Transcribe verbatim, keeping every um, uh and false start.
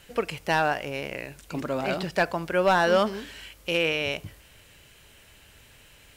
porque estaba eh, comprobado. Esto está comprobado. Uh-huh. eh,